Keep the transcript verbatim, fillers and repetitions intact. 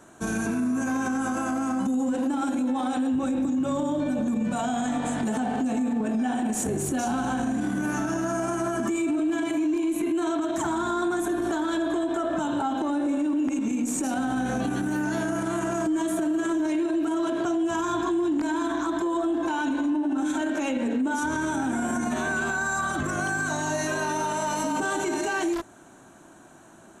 Buhat na iwanan mo'y puno ng lumbay, lahat ngayon wala na saysay. Di mo na inisip na baka masaktan ako kapag ako iyong lilisan. Nasa na ngayon bawat pangako mo na ako ang tanging mo mahal kailanman. Bakit kahit